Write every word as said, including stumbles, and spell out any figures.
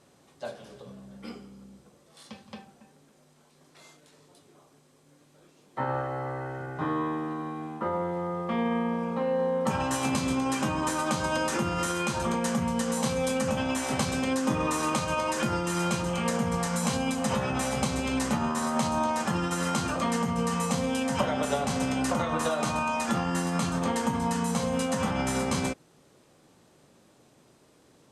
Так, готово.